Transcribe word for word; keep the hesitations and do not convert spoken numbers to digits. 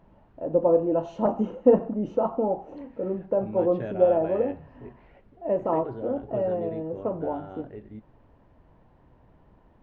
eh, dopo averli lasciati diciamo per un tempo considerevole. Eh, sì. Esatto, cosa, cosa eh, sono buoni, sì.